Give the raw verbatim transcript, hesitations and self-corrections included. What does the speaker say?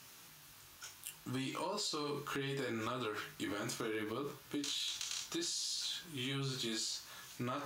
we also create another event variable, which this uses not